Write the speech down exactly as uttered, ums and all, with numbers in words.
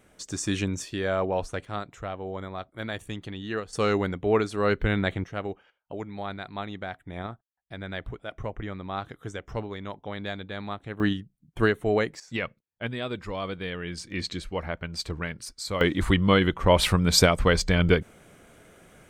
decisions here whilst they can't travel, and then like then they think in a year or so when the borders are open and they can travel, I wouldn't mind that money back now. And then they put that property on the market because they're probably not going down to Denmark every three or four weeks. Yep. And the other driver there is is just what happens to rents. So if we move across from the southwest down to